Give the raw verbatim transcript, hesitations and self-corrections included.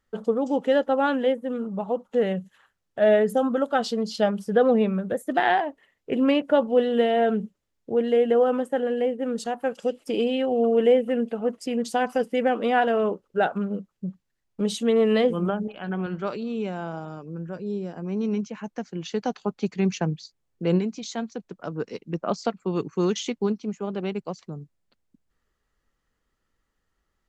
الخروج وكده طبعا لازم بحط صن بلوك عشان الشمس، ده مهم. بس بقى الميك اب وال واللي اللي هو مثلا لازم مش عارفة بتحطي ايه، ولازم تحطي مش عارفة سيبم ايه على، لا م- مش من الناس دي. والله انا من رايي آه، من رايي يا اماني ان انت حتى في الشتاء تحطي كريم شمس، لان انت الشمس بتبقى ب- بتاثر في في وشك وانت مش واخده بالك اصلا.